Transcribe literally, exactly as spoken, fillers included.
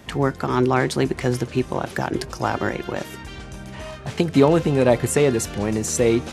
to work on, largely because of the people I've gotten to collaborate with. I think the only thing that I could say at this point is say